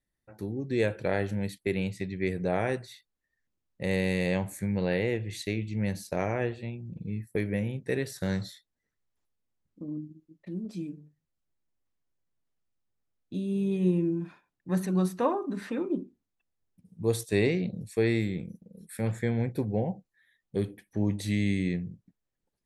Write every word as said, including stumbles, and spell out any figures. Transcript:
tudo e atrás de uma experiência de verdade. É, é um filme leve, cheio de mensagem e foi bem interessante. Hum, entendi. E você gostou do filme? Gostei, foi, foi um filme muito bom. Eu pude